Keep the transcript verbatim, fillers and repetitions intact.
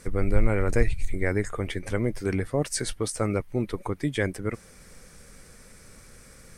abbandonare la tecnica del concentramento delle forze spostando appunto un contingente per